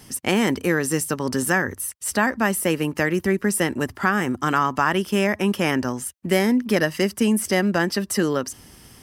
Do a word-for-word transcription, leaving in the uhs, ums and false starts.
and irresistible desserts. Start by saving thirty-three percent with Prime on all body care and candles. Then get a fifteen-stem bunch of tulips